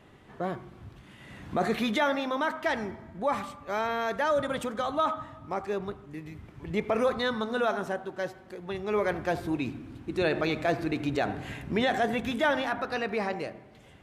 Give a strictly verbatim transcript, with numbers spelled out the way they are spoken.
Faham? Maka kijang ni memakan buah uh, daun daripada syurga Allah, maka di, di perutnya mengeluarkan satu kas, mengeluarkan kasturi. Itulah dipanggil kasturi kijang. Minyak kasturi kijang ni apa kelebihan dia?